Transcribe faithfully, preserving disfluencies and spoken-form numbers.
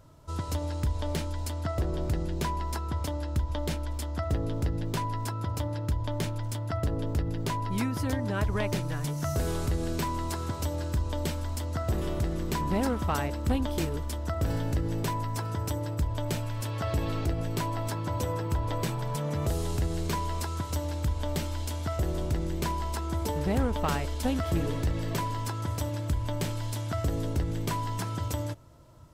User not recognized. Verified. Thank you. Verified. Thank you.